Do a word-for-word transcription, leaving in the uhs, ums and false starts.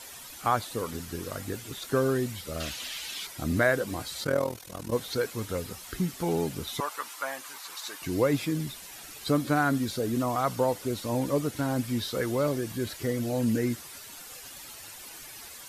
I certainly do. I get discouraged. I, I'm mad at myself. I'm upset with other people, the circumstances, the situations. Sometimes you say, you know, I brought this on. Other times you say, well, it just came on me.